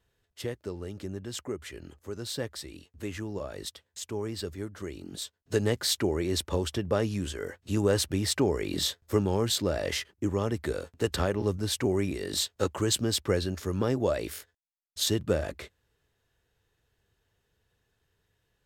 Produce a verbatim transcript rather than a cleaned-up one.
Check the link in the description for the sexy, visualized stories of your dreams. The next story is posted by user U S B Stories from r slash erotica. The title of the story is A Christmas Present from My Wife. Sit back,